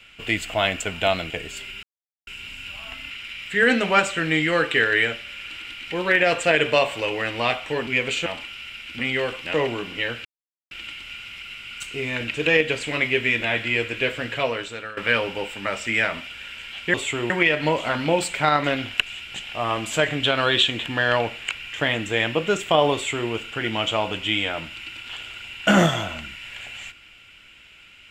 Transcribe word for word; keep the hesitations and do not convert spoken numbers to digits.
what these clients have done in the case. If you're in the western New York area, we're right outside of Buffalo. We're in Lockport. We have a shop, New York showroom here. And today I just want to give you an idea of the different colors that are available from S E M. Here we have mo our most common um, second generation Camaro Trans Am, but this follows through with pretty much all the G M.